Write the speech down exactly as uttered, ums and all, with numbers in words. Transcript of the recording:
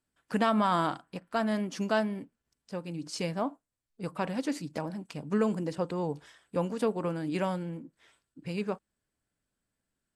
그나마 약간은 중간적인 위치에서 역할을 해줄 수 있다고 생각해요. 물론 근데 저도 영구적으로는 이런 베이비